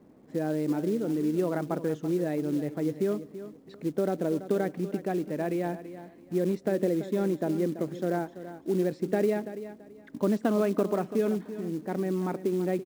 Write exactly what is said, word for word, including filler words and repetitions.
ciudad de Madrid, donde vivió gran parte de su vida y donde falleció, escritora, traductora, crítica literaria, guionista de televisión y también profesora universitaria. Con esta nueva incorporación, Carmen Martín Gaite